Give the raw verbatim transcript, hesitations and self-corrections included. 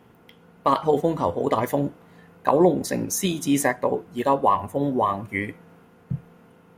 八號風球好大風，九龍城獅子石道而家橫風橫雨